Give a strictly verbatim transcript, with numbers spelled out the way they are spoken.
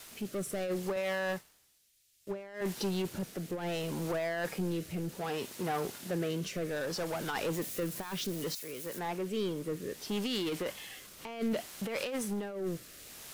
people say, where where do you put the blame? Where can you pinpoint, you know, the main triggers or whatnot? Is it the fashion industry? Is it magazines? Is it T V? Is it... And there is no